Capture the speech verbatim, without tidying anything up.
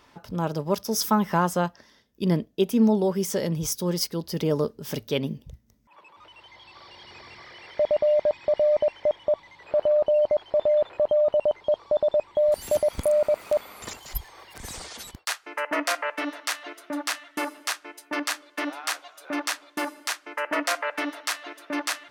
naar de wortels van Gaza in een etymologische en historisch-culturele verkenning.